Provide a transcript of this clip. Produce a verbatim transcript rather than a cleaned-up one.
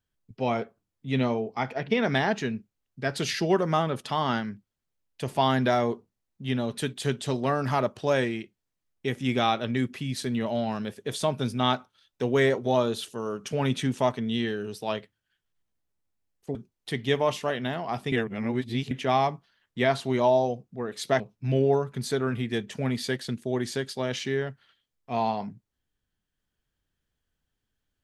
but you know, I, I can't imagine that's a short amount of time to find out, you know, to to to learn how to play if you got a new piece in your arm, if if something's not the way it was for twenty-two fucking years, like for to give us right now, I think it was a decent job. Yes, we all were expecting more considering he did twenty-six and forty-six last year. Um,